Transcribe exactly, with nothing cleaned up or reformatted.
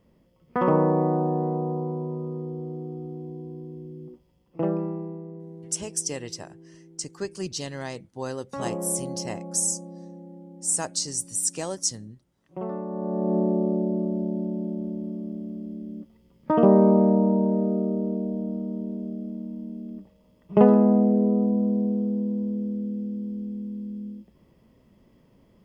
Text editor to quickly generate boilerplate syntax, such as the skeleton